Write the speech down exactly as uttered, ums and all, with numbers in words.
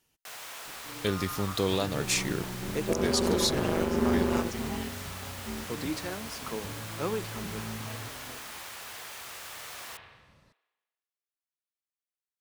El difunto Lanarkshire de Escocia murió. For details, call oh eight hundred